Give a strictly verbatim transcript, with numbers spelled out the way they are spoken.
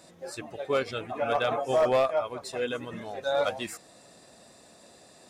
C'est pourquoi j'invite Madame Auroi à retirer l'amendement. À défaut